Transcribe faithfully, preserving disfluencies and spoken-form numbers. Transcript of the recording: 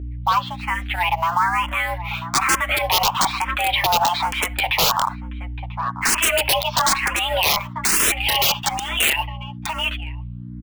While she tries to write a memoir right now, and how the pandemic has shifted her relationship to travel. Hi, Tammy. Thank you so much for being here. It's so nice to meet you. To meet you.